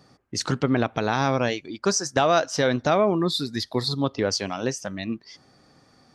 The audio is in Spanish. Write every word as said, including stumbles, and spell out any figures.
discúlpeme la palabra y, y cosas, daba, se aventaba unos sus discursos motivacionales también